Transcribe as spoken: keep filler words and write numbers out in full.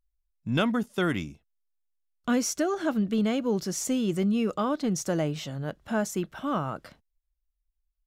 Number thirty. I still haven't been able to see the new art installation at Percy Park.